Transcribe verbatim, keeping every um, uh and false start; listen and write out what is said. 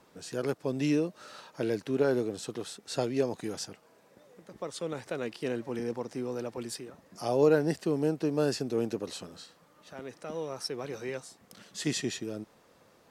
Se ha respondido a la altura de lo que nosotros sabíamos que iba a ser. ¿Cuántas personas están aquí en el polideportivo de la policía? Ahora, en este momento, hay más de ciento veinte personas. ¿Ya han estado hace varios días? Sí, sí, sí.